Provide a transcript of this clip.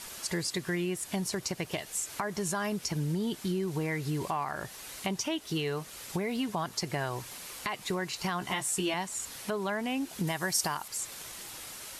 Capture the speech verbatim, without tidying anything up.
Master's degrees and certificates are designed to meet you where you are and take you where you want to go. At Georgetown S C S, the learning never stops.